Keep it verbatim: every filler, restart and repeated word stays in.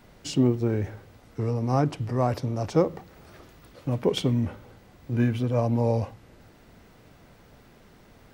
Some of the acrylamide to brighten that up. And I'll put some leaves that are more